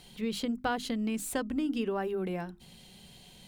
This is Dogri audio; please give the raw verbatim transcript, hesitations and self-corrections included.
ग्रेजुएशन भाशन ने सभनें गी रोआई ओड़ेआ।